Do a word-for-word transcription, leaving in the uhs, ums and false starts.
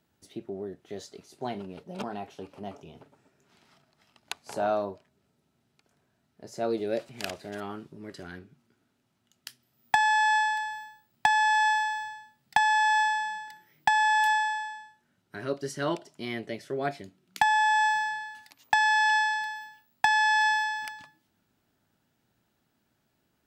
People were just explaining it. They weren't actually connecting it. So, that's how we do it. Here, I'll turn it on one more time. I hope this helped, and thanks for watching.